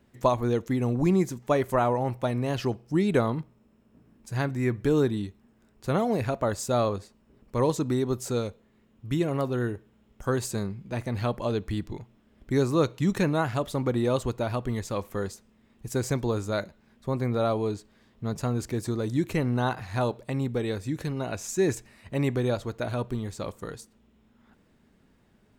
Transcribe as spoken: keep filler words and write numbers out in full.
fought for their freedom. We need to fight for our own financial freedom to have the ability to not only help ourselves, but also be able to be another person that can help other people. Because look, you cannot help somebody else without helping yourself first. It's as simple as that. It's one thing that I was, you know, telling this kid too. Like, you cannot help anybody else. You cannot assist anybody else without helping yourself first.